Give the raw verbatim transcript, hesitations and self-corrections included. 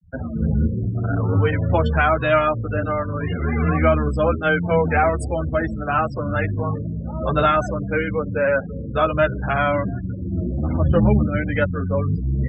Uh, we pushed hard there after dinner and we, we, we got a result. Now poor Garrett spun twice in the last one, nice one on the last one too, but uh, that made it hard. After moving around to get the results.